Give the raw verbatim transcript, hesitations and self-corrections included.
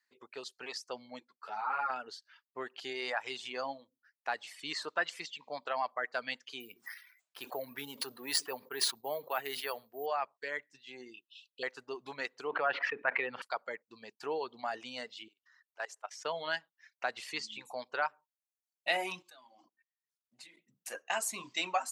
porque os preços estão muito caros, porque a região tá difícil, ou tá difícil de encontrar um apartamento que, que combine tudo isso, tem um preço bom, com a região boa, perto, de, perto do, do metrô, que eu acho que você tá querendo ficar perto do metrô, ou de uma linha de, da estação, né? Tá difícil de encontrar? É, então, de, assim, tem bastante.